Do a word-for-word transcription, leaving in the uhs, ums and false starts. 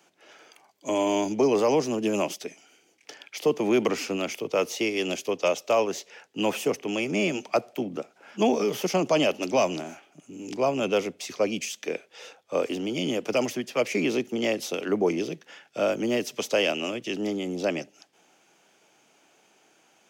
э, было заложено в девяностые. Что-то выброшено, что-то отсеяно, что-то осталось, но все, что мы имеем, оттуда. Ну, совершенно понятно, главное, главное даже психологическое э, изменение, потому что ведь вообще язык меняется, любой язык э, меняется постоянно, но эти изменения незаметны.